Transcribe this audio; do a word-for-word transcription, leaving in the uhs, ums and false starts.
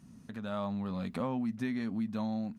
Check it out, and we're like, oh, we dig it, we don't.